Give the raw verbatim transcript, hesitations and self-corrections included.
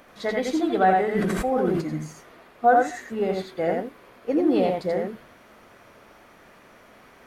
traditionally divided into four regions: Harsh, Airtel, in Airtel,